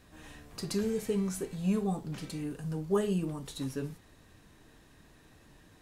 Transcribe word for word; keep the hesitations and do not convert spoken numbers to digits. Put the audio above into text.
to do the things that you want them to do and the way you want to do them.